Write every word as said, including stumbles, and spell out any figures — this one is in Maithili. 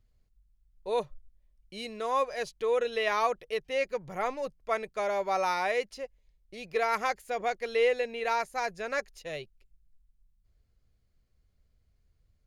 ओह, ई नव स्टोर लेआउट एतेक भ्रम उत्पन्न करयवला अछि। ई ग्राहकसभक लेल निराशाजनक छैक।